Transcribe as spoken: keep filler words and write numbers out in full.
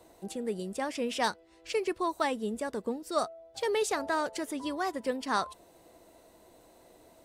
年轻的银娇身上，甚至破坏银娇的工作。却没想到这次意外的争吵